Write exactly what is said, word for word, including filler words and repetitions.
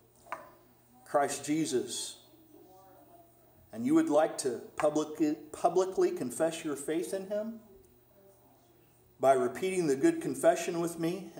Christ Jesus, and you would like to publicly, publicly confess your faith in Him by repeating the good confession with me